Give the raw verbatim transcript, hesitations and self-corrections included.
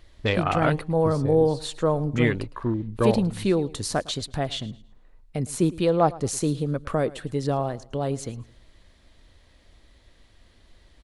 They he drank more and more strong drink, fitting fuel to such his passion, and Sepia liked to see him approach with his eyes blazing.